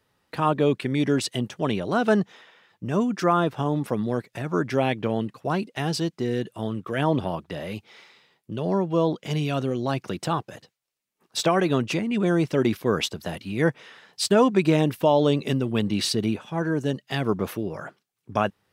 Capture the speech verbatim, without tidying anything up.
Chicago commuters in twenty eleven, no drive home from work ever dragged on quite as it did on Groundhog Day, nor will any other likely top it. Starting on January thirty-first of that year, snow began falling in the Windy City harder than ever before. By